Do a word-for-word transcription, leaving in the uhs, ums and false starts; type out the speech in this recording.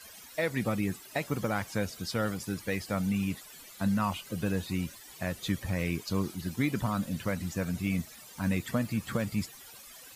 everybody has equitable access to services based on need and not ability uh, to pay. So it was agreed upon in twenty seventeen, and a twenty twenty